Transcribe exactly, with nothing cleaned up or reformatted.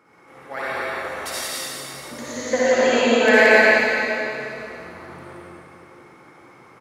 White. This is definitely right.